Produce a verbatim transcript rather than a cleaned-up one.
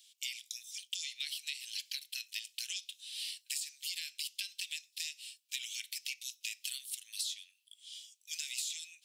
el conjunto de imágenes en las cartas del tarot descendiera distantemente de los arquetipos de transformación, una visión